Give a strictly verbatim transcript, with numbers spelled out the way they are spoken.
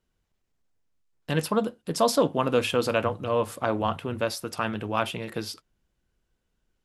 And it's one of the, it's also one of those shows that I don't know if I want to invest the time into watching it because